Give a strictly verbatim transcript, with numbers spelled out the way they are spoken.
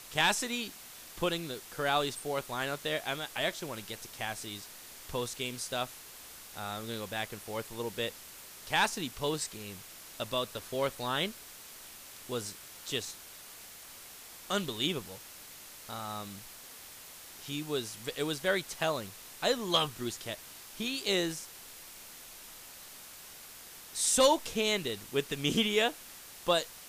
Cassidy putting the Corrales' fourth line out there, I'm, I actually want to get to Cassidy's post-game stuff. Uh, I'm going to go back and forth a little bit. Cassidy post-game about the fourth line was just unbelievable. Um, he was, it was very telling. I love Bruce Cassidy. He is so candid with the media, but